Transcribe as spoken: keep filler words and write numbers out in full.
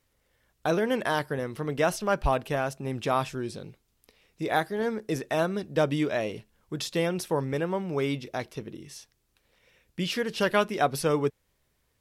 I learned an acronym from a guest on my podcast named Josh Rusin. The acronym is M W A, which stands for Minimum Wage Activities. Be sure to check out the episode with